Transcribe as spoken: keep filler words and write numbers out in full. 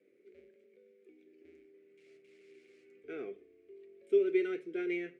Oh. Thought there'd be an item down here.